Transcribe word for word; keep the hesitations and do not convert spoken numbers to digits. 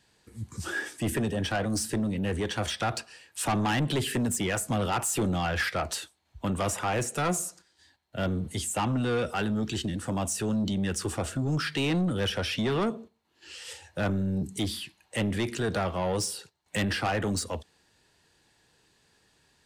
Wie findet Entscheidungsfindung in der Wirtschaft statt? Vermeintlich findet sie erstmal rational statt. Und was heißt das? Ich sammle alle möglichen Informationen, die mir zur Verfügung stehen, recherchiere. Ich entwickle daraus Entscheidungsoptionen.